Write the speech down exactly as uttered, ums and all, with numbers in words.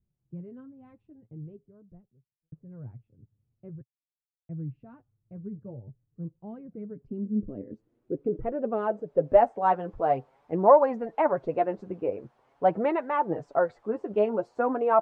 Get in on the action and make your bet with Sports Interaction. Every, every shot, every goal from all your favorite teams and players. With competitive odds, the best live in play, and more ways than ever to get into the game. Like Minute Madness, our exclusive game with so many opportunities.